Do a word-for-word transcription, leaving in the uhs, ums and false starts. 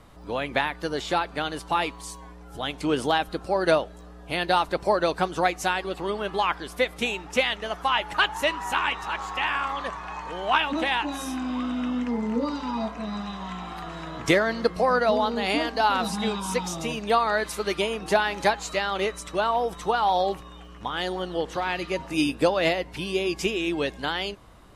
Going back to the shotgun is Pipes. Flank to his left to Porto. Hand off to Porto. Comes right side with room and blockers. fifteen ten to the five. Cuts inside. Touchdown. Wildcats. Darren DePorto on the handoff. Scoots sixteen yards for the game-tying touchdown. It's twelve twelve. Milan will try to get the go-ahead P A T with nine.